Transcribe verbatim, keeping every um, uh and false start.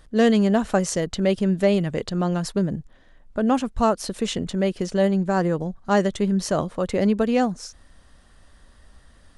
Learning enough, I said, to make him vain of it among us women, but not of parts sufficient to make his learning valuable either to himself or to anybody else.